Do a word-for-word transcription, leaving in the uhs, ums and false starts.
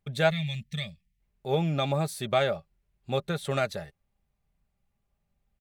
ପୂଜାର ମନ୍ତ୍ର 'ଓଁ ନମଃ ଶିବାୟ' ମୋତେ ଶୁଣାଯାଏ ।